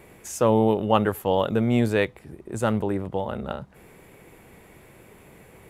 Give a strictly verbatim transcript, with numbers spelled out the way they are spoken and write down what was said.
so wonderful. The music is unbelievable, and uh,